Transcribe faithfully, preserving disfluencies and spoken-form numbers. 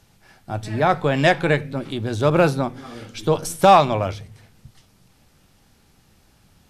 Znači, jako je nekorektno i bezobrazno što stalno lažete.